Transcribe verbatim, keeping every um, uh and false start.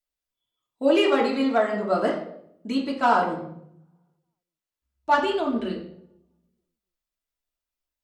ஒலி வடிவில் வழங்குபவர் தீபிகா அருண். பதினொன்று.